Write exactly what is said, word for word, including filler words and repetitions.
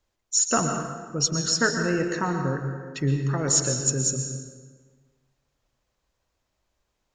Stump was most certainly a convert to Protestantism.